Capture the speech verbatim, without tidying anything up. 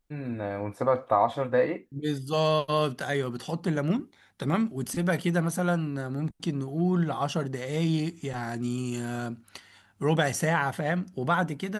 ونسيبها بتاع عشر دقايق. بالظبط، ايوه، بتحط الليمون. تمام، وتسيبها كده مثلا ممكن نقول عشر دقايق يعني، آه، ربع ساعة، فاهم؟ وبعد كده